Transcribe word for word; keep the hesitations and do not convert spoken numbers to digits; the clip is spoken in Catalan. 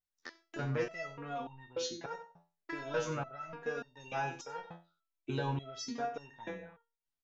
També té una universitat, que és una branca de l'Azhar, la Universitat del Caire.